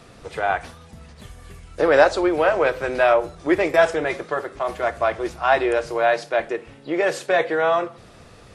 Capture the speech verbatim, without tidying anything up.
the track. Anyway, that's what we went with, and uh, we think that's going to make the perfect pump track bike. At least I do. That's the way I spec'd it. You guys spec your own.